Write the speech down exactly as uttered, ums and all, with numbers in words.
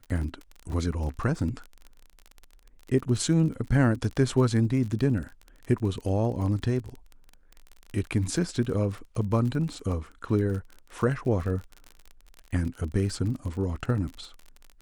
And was it all present? It was soon apparent that this was indeed the dinner. It was all on the table. It consisted of abundance of clear, fresh water and a basin of raw turnips.